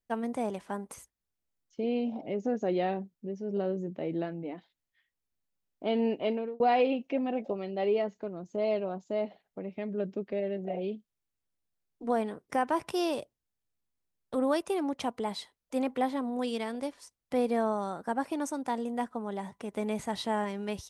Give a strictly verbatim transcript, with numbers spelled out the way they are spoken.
Básicamente de elefantes. Sí, eso es allá, de esos lados de Tailandia. En, en Uruguay, ¿qué me recomendarías conocer o hacer? Por ejemplo, tú que eres de ahí. Bueno, capaz que Uruguay tiene mucha playa. Tiene playas muy grandes, pero capaz que no son tan lindas como las que tenés allá en México.